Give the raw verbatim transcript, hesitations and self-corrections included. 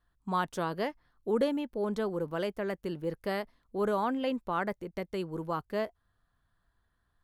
மாற்றாக, உடெமி போன்ற ஒரு வலைத்தளத்தில் விற்க ஒரு ஆன்லைன் பாடத்திட்டத்தை உருவாக்க.